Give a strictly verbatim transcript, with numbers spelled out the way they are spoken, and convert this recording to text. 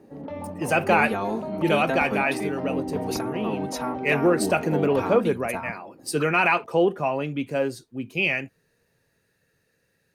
is I've got, you know, I've got guys that are relatively green, and we're stuck in the middle of COVID right now. So they're not out cold calling because we can.